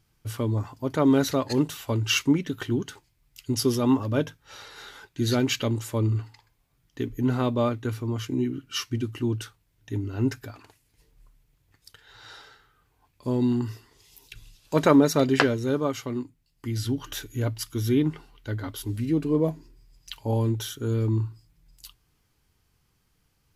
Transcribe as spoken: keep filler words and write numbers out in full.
Firma Ottermesser und von Schmiedeklut in Zusammenarbeit. Design stammt von dem Inhaber der Firma Schmiedeklut, dem Nantger. Ähm, Ottermesser hatte ich ja selber schon besucht. Ihr habt es gesehen, da gab es ein Video drüber. Und ähm,